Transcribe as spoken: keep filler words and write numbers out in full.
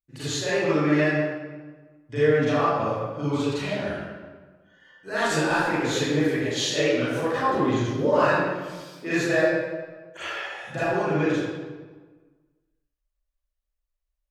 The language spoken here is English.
to stay with a man there in Joppa who was a tanner. That's, an, I think, a significant statement for a couple of reasons. One is that that wouldn't have been